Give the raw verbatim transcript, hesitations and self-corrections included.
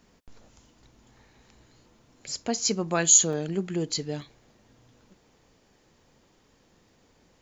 спасибо большое люблю тебя